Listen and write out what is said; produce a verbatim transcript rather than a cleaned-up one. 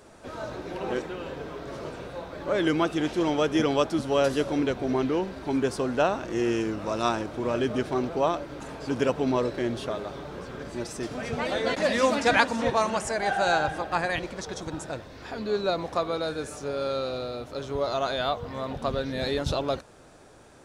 Ouais, le match retour, on va dire, on va tous voyager comme des commandos, comme des soldats, et voilà, pour aller défendre quoi, le drapeau marocain, Inch'Allah. Merci. اليوم تابعكم مباراة مصيرية في القاهرة، يعني كيفاش كتشوف المسألة؟ الحمد لله مقابلة دازت في أجواء رائعة، مقابلة نهائية إن شاء الله.